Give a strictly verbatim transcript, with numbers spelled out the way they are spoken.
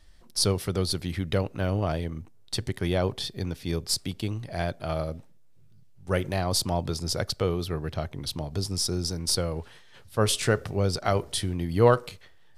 So for those of you who don't know, I am typically out in the field speaking at uh, right now small business expos where we're talking to small businesses. And so first trip was out to New York.